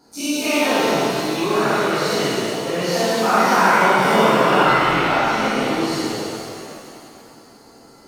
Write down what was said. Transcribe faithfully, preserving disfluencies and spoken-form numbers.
今天的主题问的是人生当下工作有哪些关键的故事？